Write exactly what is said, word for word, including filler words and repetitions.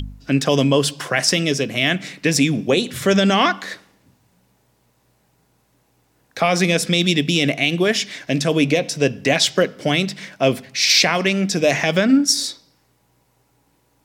until the most pressing is at hand? Does he wait for the knock, causing us maybe to be in anguish until we get to the desperate point of shouting to the heavens?